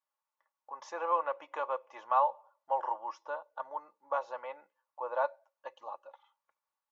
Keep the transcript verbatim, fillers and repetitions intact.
Conserva una pica baptismal molt robusta amb un basament quadrat equilàter.